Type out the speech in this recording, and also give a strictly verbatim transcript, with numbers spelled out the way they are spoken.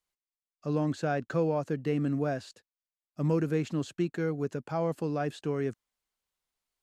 alongside co-author Damon West, a motivational speaker with a powerful life story of